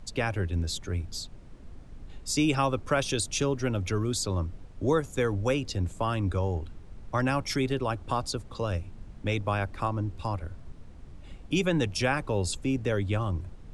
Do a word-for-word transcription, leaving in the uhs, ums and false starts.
scattered in the streets. See how the precious children of Jerusalem, worth their weight in fine gold, are now treated like pots of clay made by a common potter. Even the jackals feed their young,